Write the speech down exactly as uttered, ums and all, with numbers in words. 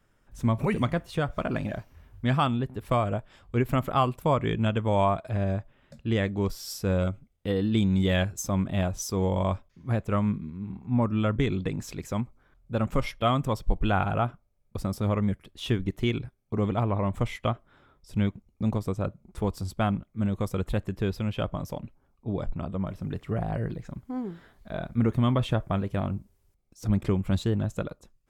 Så man, får, man kan inte köpa det längre. Men jag hann lite före. Och det, framförallt var det ju när det var eh, Legos eh, linje som är så, vad heter de, modular buildings liksom. Där de första inte var så populära. Och sen så har de gjort tjugo till. Och då vill alla ha de första. Så nu, de kostar så här tvåtusen spänn. Men nu kostar det trettio tusen att köpa en sån. Oöppnad, de har liksom blivit rare liksom. Mm. Eh, men då kan man bara köpa en likadan som en klon från Kina istället.